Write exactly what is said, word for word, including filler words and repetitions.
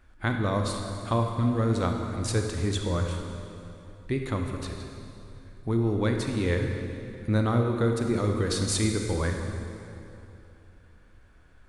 At last, Halfman rose up and said to his wife, "Be comforted. We will wait a year, and then I will go to the ogress and see the boy,